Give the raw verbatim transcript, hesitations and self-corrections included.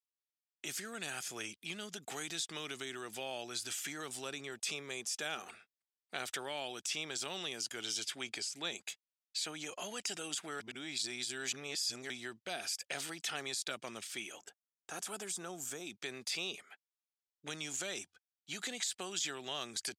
If you're an athlete, you know the greatest motivator of all is the fear of letting your teammates down. After all, a team is only as good as its weakest link. So you owe it to those where your best every time you step on the field. That's why there's no vape in team. When you vape, you can expose your lungs to